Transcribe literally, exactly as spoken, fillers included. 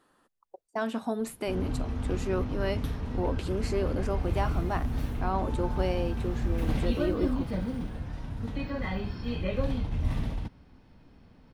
像是 homestay 那种，就是因为我平时有的时候回家很晚，然后我就会就是觉得 이번 有一口 정류장은 롯데전 아이씨 레거리입니다.